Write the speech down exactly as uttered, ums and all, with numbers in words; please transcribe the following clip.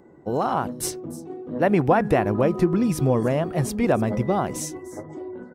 Lots. Let me wipe that away to release more RAM and speed up my device.